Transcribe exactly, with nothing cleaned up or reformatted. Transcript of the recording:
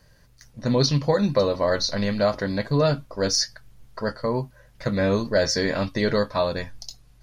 The most important boulevards are named after Nicola Grisko, Camille Ressu and Theodore Palade.